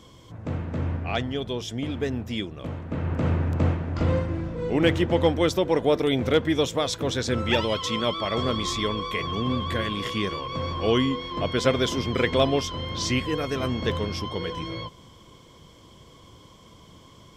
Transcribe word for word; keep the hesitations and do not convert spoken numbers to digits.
Año dos mil veintiuno. Un equipo compuesto por cuatro intrépidos vascos es enviado a China para una misión que nunca eligieron. Hoy, a pesar de sus reclamos, siguen adelante con su cometido.